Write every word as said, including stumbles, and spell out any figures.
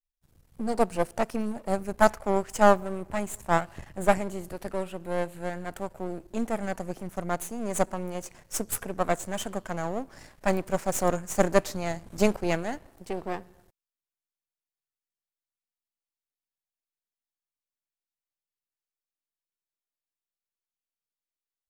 No dobrze, w takim wypadku chciałabym Państwa zachęcić do tego, żeby w natłoku internetowych informacji nie zapomnieć subskrybować naszego kanału. Pani profesor serdecznie dziękujemy. Dziękuję.